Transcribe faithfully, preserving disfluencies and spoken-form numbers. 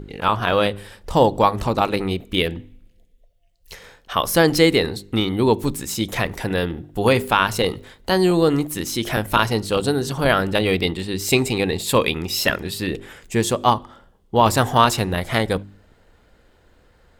然后还会透光透到另一边。好，虽然这一点你如果不仔细看可能不会发现，但是如果你仔细看发现之后，真的是会让人家有一点就是心情有点受影响，就是觉得说哦，我好像花钱来看一个